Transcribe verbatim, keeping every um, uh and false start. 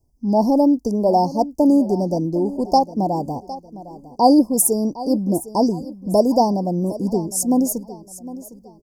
ಮೊಹರಂ ತಿಂಗಳ ಹತ್ತನೇ ದಿನದಂದು ಹುತಾತ್ಮರಾದ ಅಲ್ ಹುಸೇನ್ ಇಬ್ನ್ ಅಲಿ ಬಲಿದಾನವನ್ನು ಇದು ಸ್ಮರಿಸುತ್ತದೆ.